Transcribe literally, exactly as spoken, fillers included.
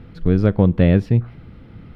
As coisas acontecem